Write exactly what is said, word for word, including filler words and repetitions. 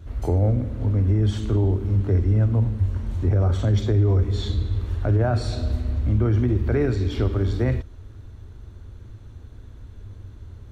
com o ministro interino de Relações Exteriores. Aliás, em dois mil e treze, senhor presidente,